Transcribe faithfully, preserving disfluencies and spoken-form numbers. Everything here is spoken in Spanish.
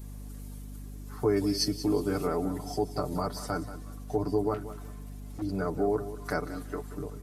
Fue discípulo de Raúl J. Marsal Córdoba y Nabor Carrillo Flores.